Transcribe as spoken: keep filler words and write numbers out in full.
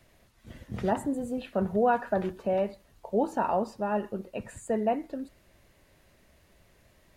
Lassen Sie sich von hoher Qualität, großer Auswahl und exzellentem